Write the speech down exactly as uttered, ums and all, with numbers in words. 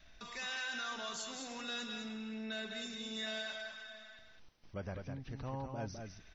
و در این کتاب از